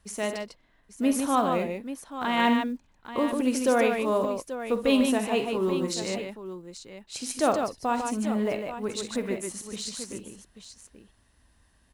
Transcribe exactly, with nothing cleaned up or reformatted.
He said, Miss Harlow, Miss Harlow, I am awfully sorry for, for being so hateful all this year. She stopped, biting her lip, which quivered suspiciously.